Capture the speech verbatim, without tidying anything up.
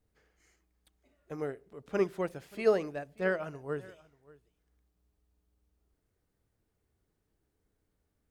And we're, we're putting forth a feeling that they're unworthy.